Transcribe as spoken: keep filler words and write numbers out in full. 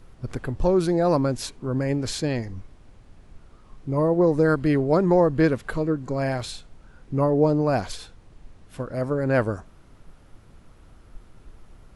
but the composing elements remain the same. Nor will there be one more bit of colored glass, nor one less, forever and ever.